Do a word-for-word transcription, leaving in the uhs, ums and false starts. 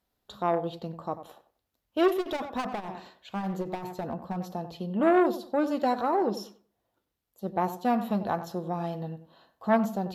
traurig den Kopf. »Hilfe doch, Papa«, schreien Sebastian und Konstantin. »Los, hol sie da raus!« Sebastian fängt an zu weinen. Konstantin